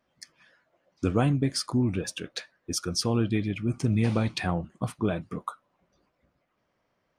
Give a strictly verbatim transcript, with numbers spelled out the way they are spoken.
The Rhinebeck School District is consolidated with the nearby town of Gladbrook.